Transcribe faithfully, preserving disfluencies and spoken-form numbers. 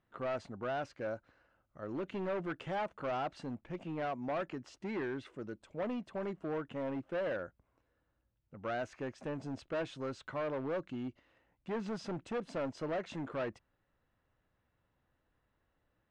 across Nebraska are looking over calf crops and picking out market steers for the twenty twenty-four County Fair. Nebraska Extension Specialist Carla Wilkie gives us some tips on selection criteria.